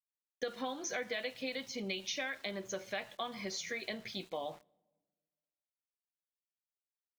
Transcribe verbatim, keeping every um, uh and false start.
The poems are dedicated to nature and its effect on history and people.